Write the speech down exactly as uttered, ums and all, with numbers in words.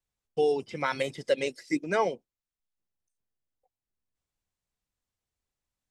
Pô, ultimamente eu também consigo, não.